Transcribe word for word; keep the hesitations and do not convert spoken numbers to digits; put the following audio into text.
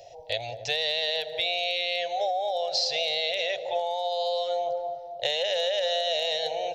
امتى بموسيقون